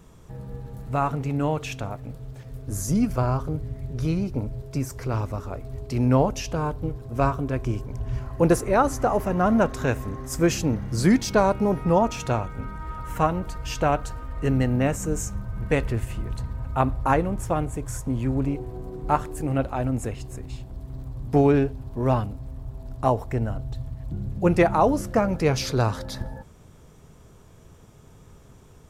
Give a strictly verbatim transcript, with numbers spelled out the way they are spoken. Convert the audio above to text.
waren die Nordstaaten. Sie waren gegen die Sklaverei. Die Nordstaaten waren dagegen. Und das erste Aufeinandertreffen zwischen Südstaaten und Nordstaaten fand statt im Manassas Battlefield am einundzwanzigsten Juli achtzehnhunderteinundsechzig. Bull Run, auch genannt. Und der Ausgang der Schlacht